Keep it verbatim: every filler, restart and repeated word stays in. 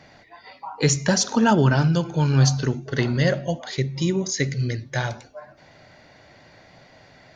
Estás colaborando con nuestro primer objetivo segmentado.